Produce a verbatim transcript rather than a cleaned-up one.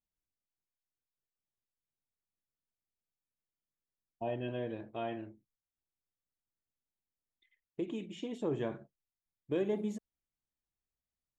Aynen öyle. Aynen. Peki bir şey soracağım. Böyle biz